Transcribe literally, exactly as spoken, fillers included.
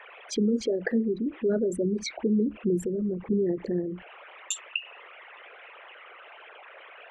kimwe kya kabiri wabazamu kikumi niziba makumi ataano.